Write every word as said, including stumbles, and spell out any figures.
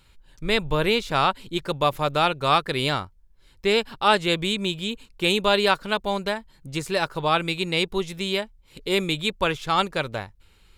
में ब'रें शा इक वफादार गाह्क रेहा आं, ते अजें बी मिगी केईं बारी आखना पौंदा ऐ जिसलै अखबार मिगी नेईं पुजदी ऐ। एह् मिगी परेशान करदा ऐ।